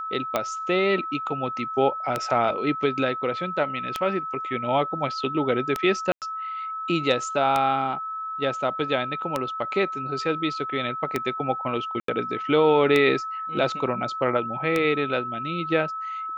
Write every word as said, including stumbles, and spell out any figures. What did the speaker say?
el pastel y como tipo asado. Y pues la decoración también es fácil porque uno va como a estos lugares de fiestas y ya está, ya está, pues ya vende como los paquetes. No sé si has visto que viene el paquete como con los collares de flores, las Ujú. coronas para las mujeres, las manillas.